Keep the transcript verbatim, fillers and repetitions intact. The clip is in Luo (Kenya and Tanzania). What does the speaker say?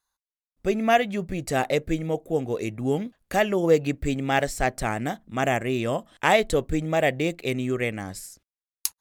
Piny mar Jupiter e piny mokwongo e duong', kaluwe gi piny mar Saturn mar ariyo, ae to piny mar adek en Uranus.